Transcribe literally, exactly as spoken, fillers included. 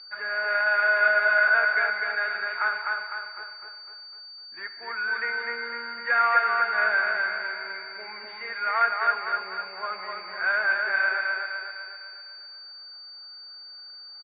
ومنهاجا